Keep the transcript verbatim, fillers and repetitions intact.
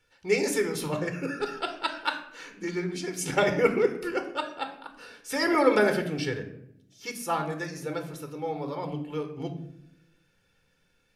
Neyini seviyorsun bana? Delirmiş, hepsini aynı yorum yapıyor. Sevmiyorum ben Efe Tunçer'i. Hiç sahnede izleme fırsatım olmadı ama mutlu, mutlu